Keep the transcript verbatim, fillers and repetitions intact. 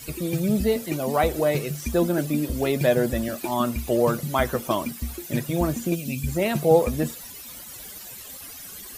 If you use it in the right way, it's still going to be way better than your onboard microphone. And if you want to see an example of this